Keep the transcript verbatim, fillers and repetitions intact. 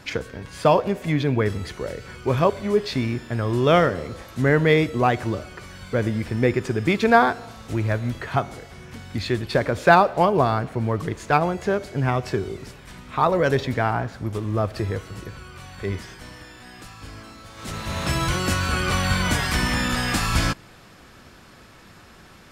Trippin' Salt Infusion Waving Spray will help you achieve an alluring mermaid-like look. Whether you can make it to the beach or not, we have you covered. Be sure to check us out online for more great styling tips and how-tos. Holler at us, you guys. We would love to hear from you. Peace.